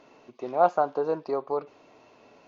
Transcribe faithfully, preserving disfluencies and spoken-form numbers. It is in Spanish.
Y tiene bastante sentido por,